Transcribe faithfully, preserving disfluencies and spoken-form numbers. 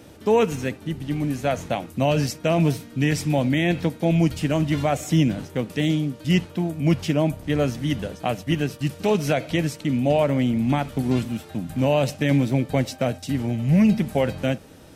todas as equipes de imunização. Nós estamos, nesse momento, com mutirão de vacinas, que eu tenho dito mutirão pelas vidas, as vidas de todos aqueles que moram em Mato Grosso do Sul. Nós temos um quantitativo muito importante